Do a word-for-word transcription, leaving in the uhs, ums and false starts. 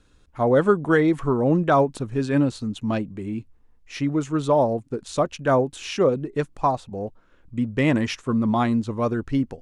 However grave her own doubts of his innocence might be, she was resolved that such doubts should, if possible, be banished from the minds of other people.